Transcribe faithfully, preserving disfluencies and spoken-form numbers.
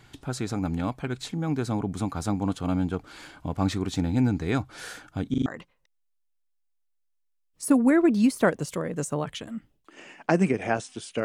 십팔 세 이상 남녀 팔백칠 명 대상으로 무선 가상번호 전화면접 어, 방식으로 진행했는데요. 아, 이... So where would you start the story of this election? I think it has to start